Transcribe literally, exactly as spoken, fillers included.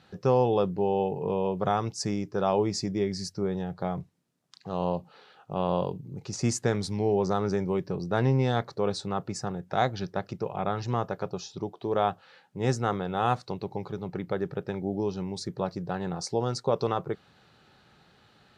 To, lebo v rámci teda O E C D existuje nejaká Uh, nejaký systém zmluv o zamedzení dvojitého zdanenia, ktoré sú napísané tak, že takýto aranžmá, takáto štruktúra neznamená v tomto konkrétnom prípade pre ten Google, že musí platiť dane na Slovensku, a to napriek